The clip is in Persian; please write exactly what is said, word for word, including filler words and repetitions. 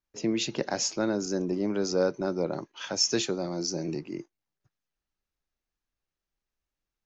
میشه که اصلا از زندگیم رضایت ندارم. خسته شدم از زندگی.